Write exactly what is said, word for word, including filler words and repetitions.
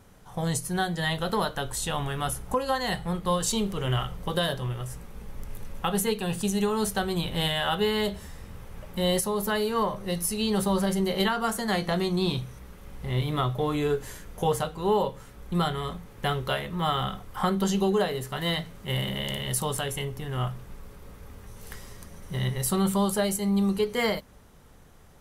本質なんじゃないかと私は思います。これがね、本当シンプルな答えだと思います。安倍政権を引きずり下ろすために、えー、安倍、えー、総裁を、えー、次の総裁選で選ばせないために、えー、今こういう工作を今の段階、まあ半年後ぐらいですかね、えー、総裁選っていうのは、えー、その総裁選に向けて